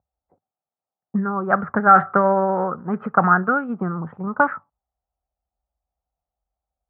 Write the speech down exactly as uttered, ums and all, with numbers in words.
Ну, я бы сказала, что найти команду единомышленников.